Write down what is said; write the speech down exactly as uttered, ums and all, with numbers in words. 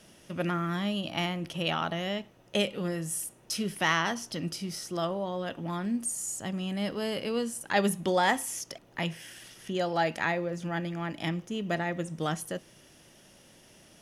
benign and chaotic. It was too fast and too slow all at once. I mean, it was, it was, I was blessed. I feel like I was running on empty, but I was blessed at